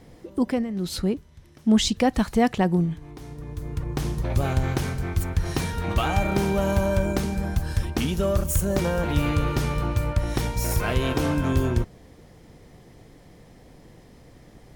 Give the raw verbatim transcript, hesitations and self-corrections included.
Ukanen duzue, musika tarteak lagun. Bat, barruan, idortzen ari, zairundu.